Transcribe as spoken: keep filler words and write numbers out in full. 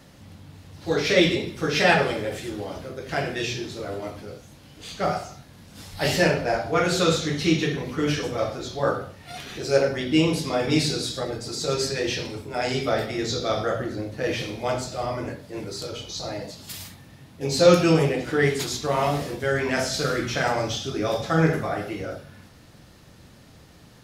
foreshadowing, foreshadowing, if you want, of the kind of issues that I want to discuss. I said that what is so strategic and crucial about this work is that it redeems mimesis from its association with naive ideas about representation, once dominant in the social sciences. In so doing, it creates a strong and very necessary challenge to the alternative idea